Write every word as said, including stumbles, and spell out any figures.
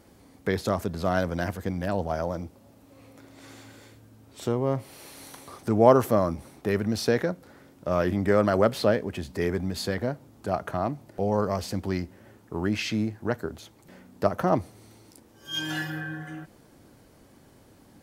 based off the design of an African nail violin. So, uh, the Waterphone, David Miseka. Uh, you can go to my website, which is david miseka dot com, or uh, simply rishi records dot com.